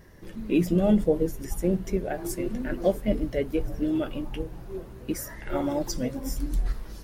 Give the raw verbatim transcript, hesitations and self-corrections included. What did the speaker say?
He is known for his distinctive accent and often interjects humor into his announcements.